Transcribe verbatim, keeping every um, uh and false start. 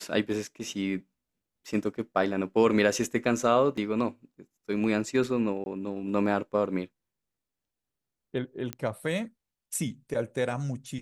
hay veces que sí siento que paila, no puedo dormir así esté cansado, digo no, estoy muy ansioso, no, no, no me da para dormir. El, el café, sí, te altera muchísimo